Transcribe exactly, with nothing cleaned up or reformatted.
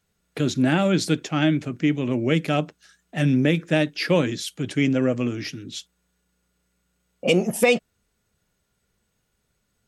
because now is the time for people to wake up and make that choice between the revolutions. And thank